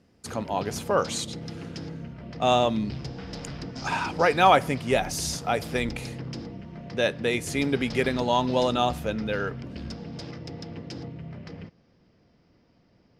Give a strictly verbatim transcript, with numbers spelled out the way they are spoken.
come August first. Um, right now, I think yes. I think that they seem to be getting along well enough, and they're